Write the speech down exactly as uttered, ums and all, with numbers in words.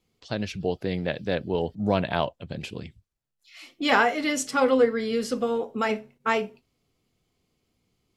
replenishable thing that that will run out eventually. Yeah, it is totally reusable. My I